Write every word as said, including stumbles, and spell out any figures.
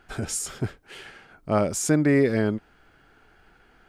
uh, Cindy and